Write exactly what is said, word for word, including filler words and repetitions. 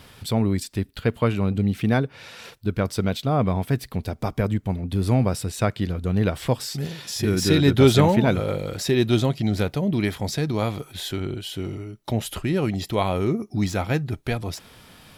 Il me semble, oui, c'était très proche dans la demi-finale de perdre ce match-là. Bah, en fait, quand tu n'as pas perdu pendant deux ans, bah, c'est ça qui leur donnait la force. C'est, de, c'est, de, les de deux ans, euh, c'est les deux ans qui nous attendent où les Français doivent se, se construire une histoire à eux, où ils arrêtent de perdre